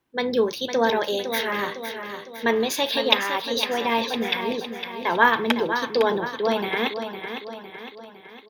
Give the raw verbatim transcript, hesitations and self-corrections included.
มันอยู่ที่ตัวเราเองค่ะ มันไม่ใช่แค่ยาที่ช่วยได้เท่านั้น แต่ว่ามันอยู่ที่ตัวหนูด้วยนะ